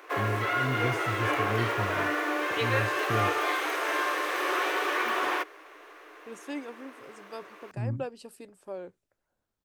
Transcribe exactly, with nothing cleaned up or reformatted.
Also unrestliches Gerät haben. Ziemlich schwer. Deswegen auf jeden Fall, also bei Papageien Mhm. bleibe ich auf jeden Fall.